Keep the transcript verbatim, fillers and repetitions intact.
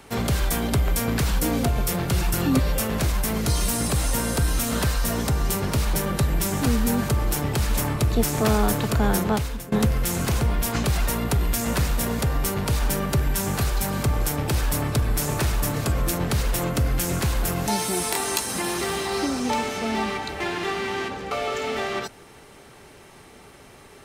Типа такая бархатная.